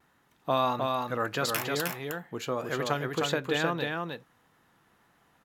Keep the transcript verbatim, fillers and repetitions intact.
um, um, at our adjustment, our adjustment here, here, which, uh, which every time you push, push that down, down it